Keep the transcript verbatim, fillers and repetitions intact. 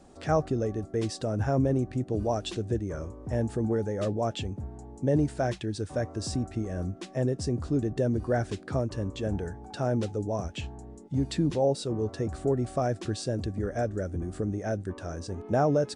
calculated based on how many people watch the video and from where they are watching. Many factors affect the C P M, and it's included demographic, content, gender, time of the watch. YouTube also will take forty-five percent of your ad revenue from the advertising. Now let's